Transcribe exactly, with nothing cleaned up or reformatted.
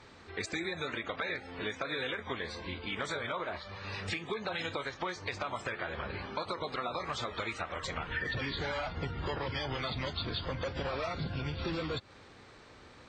Estoy viendo el Rico Pérez, el estadio del Hércules, y, y no se ven obras. cincuenta minutos después estamos cerca de Madrid. Otro controlador nos autoriza a aproximar. Alicia Romeo, buenas noches. Contacto radar, inicio del...